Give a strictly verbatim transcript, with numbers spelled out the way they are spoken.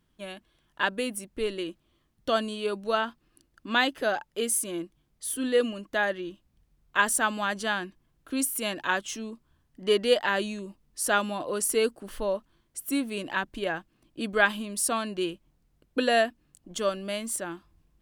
Abedi Tony Yeboah, Michael Essien, Sule Muntari, Asamoah Gyan, Christian Atsu, Dede Ayew, Samuel Osei Kuffour, Stephen Appiah, Ibrahim Sunday kple John Mensah.